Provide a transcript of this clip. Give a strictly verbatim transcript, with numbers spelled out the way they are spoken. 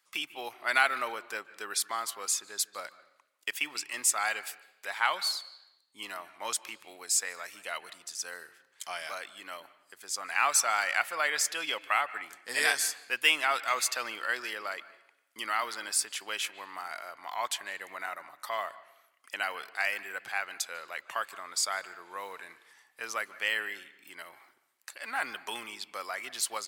people, and I don't know what the, the response was to this, but if he was inside of the house, you know, most people would say, like, he got what he deserved. Oh, yeah. But, you know, if it's on the outside, I feel like it's still your property. It and is. I, the thing I, I was telling you earlier, like, you know, I was in a situation where my uh, my alternator went out on my car, and I, w- I ended up having to, like, park it on the side of the road, and it was, like, very, you know, not in the boonies, but, like, it just wasn't